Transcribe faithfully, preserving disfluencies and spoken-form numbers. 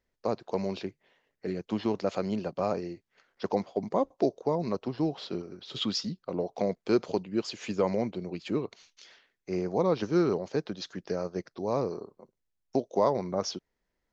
pas de quoi manger. Il y a toujours de la famine là-bas et je comprends pas pourquoi on a toujours ce, ce souci alors qu'on peut produire suffisamment de nourriture. Et voilà, je veux en fait discuter avec toi euh, pourquoi on a ce